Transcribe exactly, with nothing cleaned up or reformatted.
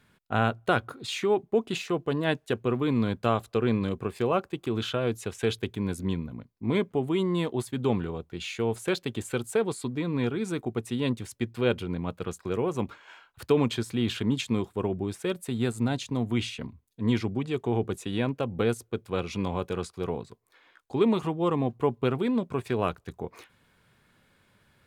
А, так, що поки що поняття первинної та вторинної профілактики лишаються все ж таки незмінними. Ми повинні усвідомлювати, що все ж таки серцево-судинний ризик у пацієнтів з підтвердженим атеросклерозом, в тому числі ішемічною хворобою серця, є значно вищим, ніж у будь-якого пацієнта без підтвердженого атеросклерозу. Коли ми говоримо про первинну профілактику,